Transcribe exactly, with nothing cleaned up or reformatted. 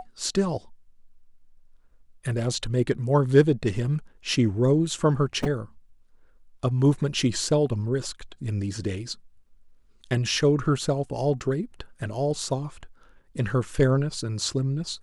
still. And as to make it more vivid to him, she rose from her chair, a movement she seldom risked in these days, and showed herself all draped and all soft in her fairness and slimness,